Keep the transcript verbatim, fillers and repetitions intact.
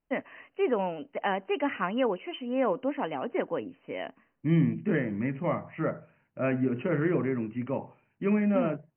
是这种呃这个行业我确实也有多少了解过一些。嗯，对，没错，是呃有确实有这种机构，因为呢、嗯、